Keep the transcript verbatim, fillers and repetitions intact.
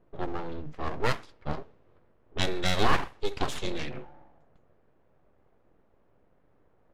como infobusto, vendedor y cocinero.